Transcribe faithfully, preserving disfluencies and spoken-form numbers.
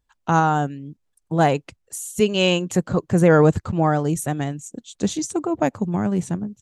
um, like singing to because co- they were with Kimora Lee Simmons. Does she still go by Kimora Lee Simmons?